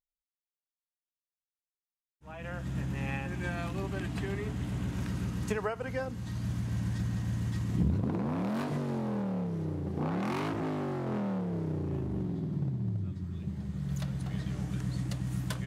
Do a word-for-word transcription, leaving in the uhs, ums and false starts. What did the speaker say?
Lighter, and then and, uh, a little bit of tuning. Can you rev it again?